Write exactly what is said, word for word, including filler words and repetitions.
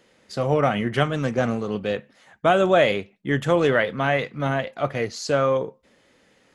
So hold on, you're jumping the gun a little bit. By the way, you're totally right. My my okay, so